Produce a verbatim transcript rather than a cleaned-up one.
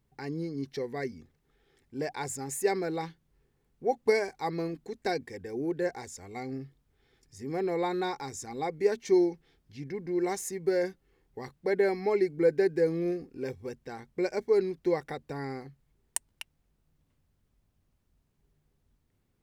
anyi nyitsɔ va yi. Le azã sia me la, wokpe ame ŋkuta geɖewo ɖe azã la ŋu. Zimenɔla na azã la bia tso dziɖuɖu la si be wòakpe ɖe mɔligbledede ŋu le ʋeta kple eƒe nutoa katã.